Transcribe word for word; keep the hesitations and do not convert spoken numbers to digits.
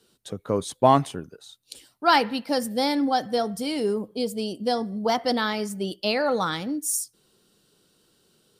to co-sponsor this. Right, because then what they'll do is the they'll weaponize the airlines